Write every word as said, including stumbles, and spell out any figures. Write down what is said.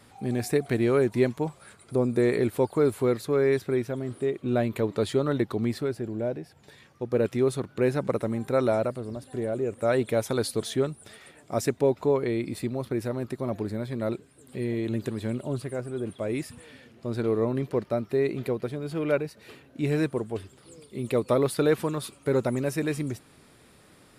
en este periodo de tiempo donde el foco de esfuerzo es precisamente la incautación o el decomiso de celulares, operativo sorpresa para también trasladar a personas privadas de libertad dedicadas a la extorsión. Hace poco eh, hicimos precisamente con la Policía Nacional eh, la intervención en once cárceles del país, donde se logró una importante incautación de celulares y ese es el propósito, incautar los teléfonos, pero también hacerles investigación.